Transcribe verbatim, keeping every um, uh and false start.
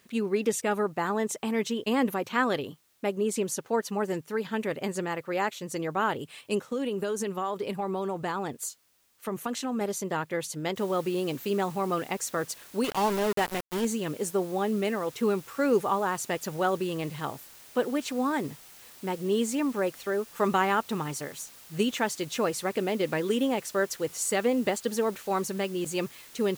you rediscover balance, energy, and vitality. Magnesium supports more than three hundred enzymatic reactions in your body, including those involved in hormonal balance. From functional medicine doctors to mental well-being and female hormone experts, we all know that magnesium is the one mineral to improve all aspects of well-being and health. But which one? Magnesium Breakthrough from Bioptimizers, the trusted choice recommended by leading experts with seven best-absorbed forms of magnesium to